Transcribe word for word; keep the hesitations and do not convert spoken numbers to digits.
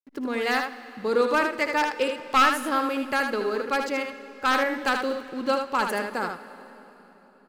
म्हणल्यार बरोबर तेका एक पांच धा मिनटां दवरपाचें कारण तातूंत उदक पाजारता.